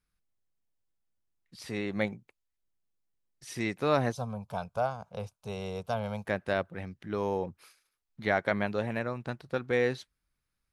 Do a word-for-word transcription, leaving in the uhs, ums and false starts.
Sí, me, en- sí, todas esas me encanta. Este, también me encanta, por ejemplo, ya cambiando de género un tanto tal vez.